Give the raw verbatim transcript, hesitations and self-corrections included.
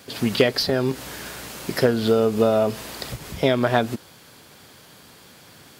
rejects him because of uh, him having